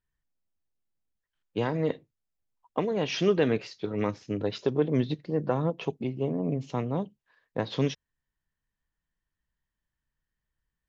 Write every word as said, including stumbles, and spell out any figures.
Yani ama ya şunu demek istiyorum aslında. İşte böyle müzikle daha çok ilgilenen insanlar, ya sonuç